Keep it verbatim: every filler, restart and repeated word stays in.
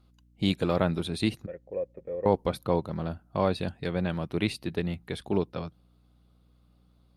Hiigelarenduse sihtmärk ulatub Euroopast kaugemale, Aasia ja Venemaa turistideni, kes kulutavad